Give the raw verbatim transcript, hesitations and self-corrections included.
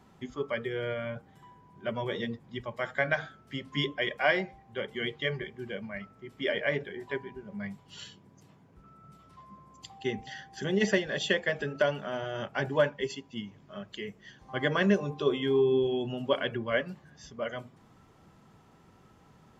refer pada laman web yang dipaparkan dah, p p i i dot u i t m dot e d u dot m y, p p i i dot u i t m dot e d u dot m y. Okay, sebenarnya saya nak sharekan tentang uh, aduan I C T. Okay, bagaimana untuk you membuat aduan sebarang